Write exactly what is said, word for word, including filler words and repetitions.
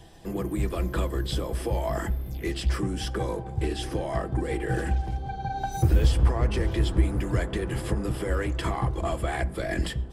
What we have uncovered so far, its true scope is far greater. This project is being directed from the very top of Advent.